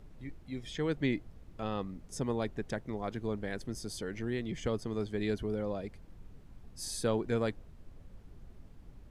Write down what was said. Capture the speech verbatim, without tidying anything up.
You, you've shared with me um, some of like the technological advancements to surgery, and you showed some of those videos where they're like, so they're like